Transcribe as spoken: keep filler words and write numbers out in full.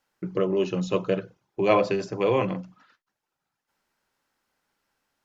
el Pro Evolution Soccer. ¿Jugabas este juego o no?